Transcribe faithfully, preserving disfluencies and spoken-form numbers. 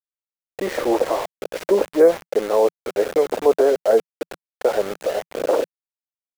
Die Schufa ist durch ihr genaues Berechnungsmodell als Geheimnis eingetragen.